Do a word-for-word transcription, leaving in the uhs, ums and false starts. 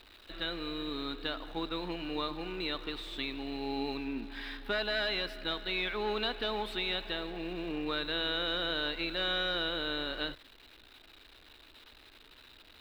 تأخذهم وهم يخصمون فلا يستطيعون توصية ولا إلى